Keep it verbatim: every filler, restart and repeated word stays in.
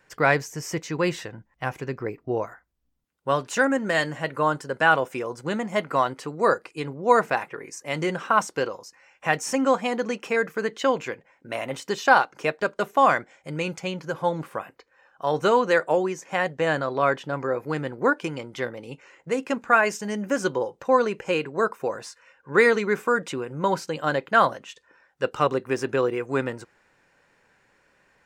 describes the situation after the Great War. While German men had gone to the battlefields, women had gone to work in war factories and in hospitals, had single-handedly cared for the children, managed the shop, kept up the farm, and maintained the home front. Although there always had been a large number of women working in Germany, they comprised an invisible, poorly paid workforce, rarely referred to and mostly unacknowledged. The public visibility of women's